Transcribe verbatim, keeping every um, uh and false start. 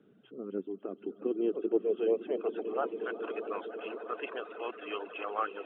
w rezultatu. Zgodnie z obowiązującymi procedurami dyrektor jednostki natychmiast podjął działania